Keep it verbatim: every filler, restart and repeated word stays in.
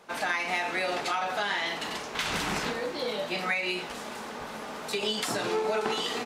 I had a real lot of fun. Sure did. Getting ready to eat some, what are we eating?